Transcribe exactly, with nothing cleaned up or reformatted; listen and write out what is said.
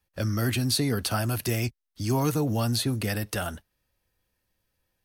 Emergency or time of day, you're the ones who get it done.